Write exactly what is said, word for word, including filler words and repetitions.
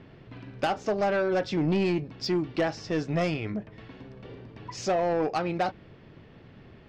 That's the letter that you need to guess his name. So, I mean, that...